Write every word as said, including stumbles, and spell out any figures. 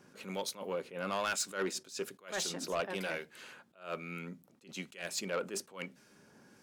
and what's not working, and I'll ask very specific questions, questions like, okay. you know, um, did you guess, you know, at this point,